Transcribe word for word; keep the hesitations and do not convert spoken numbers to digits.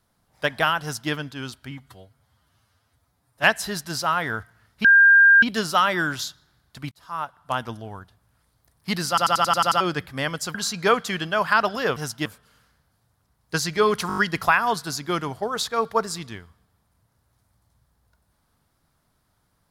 that God has given to his people. That's his desire. He, he desires to be taught by the Lord. He desires to know the commandments of. Where does he go to to know how to live? His gift. Does he go to read the clouds? Does he go to a horoscope? What does he do?